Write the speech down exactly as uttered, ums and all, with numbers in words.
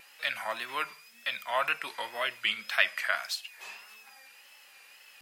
in Hollywood in order to avoid being typecast.